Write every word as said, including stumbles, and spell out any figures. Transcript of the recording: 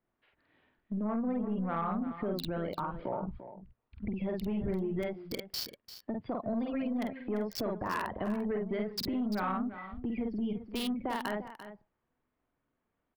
Normally being wrong feels really awful because we resist it. That's the only reason it feels so bad. And we resist being wrong because we think that us